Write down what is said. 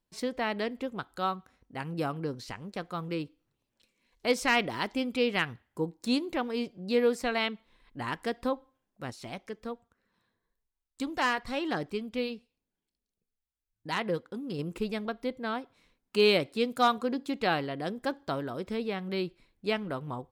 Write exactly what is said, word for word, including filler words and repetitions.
Sứ ta đến trước mặt con, đặng dọn đường sẵn cho con đi. Ê-sai đã tiên tri rằng cuộc chiến trong Jerusalem đã kết thúc và sẽ kết thúc. Chúng ta thấy lời tiên tri đã được ứng nghiệm khi Giăng Báp-tít nói: Kìa, chiên con của Đức Chúa Trời là đấng cất tội lỗi thế gian đi. Giăng đoạn một